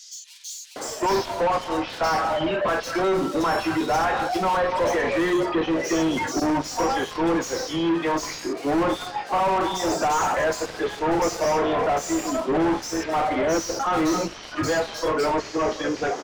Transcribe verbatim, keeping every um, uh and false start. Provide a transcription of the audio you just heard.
todos possam estar aqui praticando uma atividade que não é de qualquer jeito, que a gente tem os professores aqui, tem os instrutores, para orientar essas pessoas, para orientar seja um idoso, seja uma criança, além dos diversos programas que nós temos aqui.